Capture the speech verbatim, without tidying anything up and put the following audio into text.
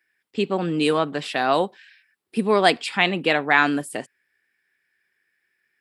people knew of the show, people were like trying to get around the system.